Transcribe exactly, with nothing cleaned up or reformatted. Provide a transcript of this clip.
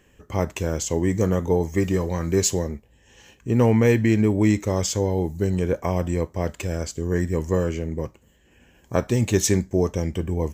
podcast. So we're gonna go video on this one. You know, maybe in the week or so I will bring you the audio podcast, the radio version, but I think it's important to do a